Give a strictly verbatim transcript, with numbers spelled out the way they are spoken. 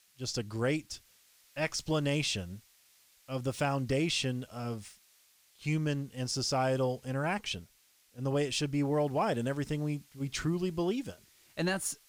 just a great explanation of the foundation of human and societal interaction and the way it should be worldwide and everything we, we truly believe in. And that's